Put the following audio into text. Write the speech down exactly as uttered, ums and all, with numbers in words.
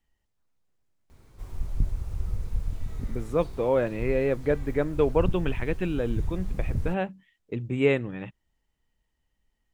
بالظبط اه، يعني هي هي بجد جامدة. وبرضه من الحاجات اللي اللي كنت بحبها البيانو يعني.